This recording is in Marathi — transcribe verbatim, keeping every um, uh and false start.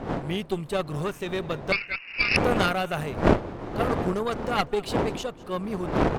मी तुमच्या गृहसेवेबद्दल नाराज आहे, कारण गुणवत्ता अपेक्षेपेक्षा कमी होती.